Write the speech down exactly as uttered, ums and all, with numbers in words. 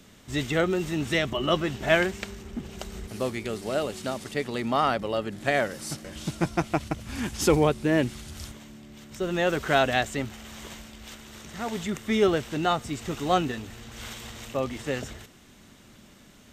The Germans in their beloved Paris? And Bogey goes, well, it's not particularly my beloved Paris. So what then? So then the other crowd asked him, how would you feel if the Nazis took London? Bogey says,